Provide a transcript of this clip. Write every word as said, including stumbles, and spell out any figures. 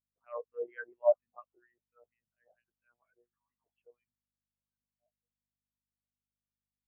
Also, he already lost in top three, so I mean, I understand why they were Eagles chilling.